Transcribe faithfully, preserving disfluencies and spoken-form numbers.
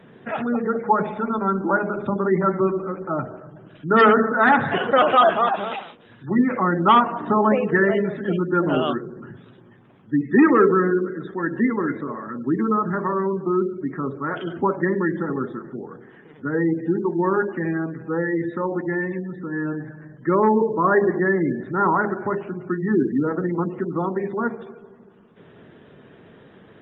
That's a really good question, and I'm glad that somebody has a, a, a nerve to ask it. We are not selling games in the demo room. The dealer room is where dealers are, and we do not have our own booth because that is what game retailers are for. They do the work, and they sell the games, and go buy the games. Now, I have a question for you. Do you have any Munchkin Zombies left?